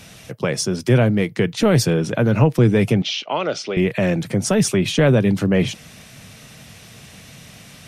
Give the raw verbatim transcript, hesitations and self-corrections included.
places. Did I make good choices? And then hopefully they can sh- honestly and concisely share that information.